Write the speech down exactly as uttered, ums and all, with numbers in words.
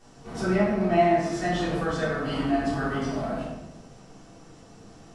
So the Epic Man is essentially the first ever vegan men's wear retail.